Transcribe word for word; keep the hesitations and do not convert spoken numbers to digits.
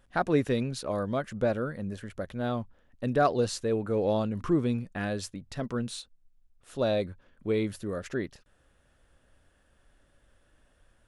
Happily, things are much better in this respect now, and doubtless they will go on improving as the temperance flag waves through our street.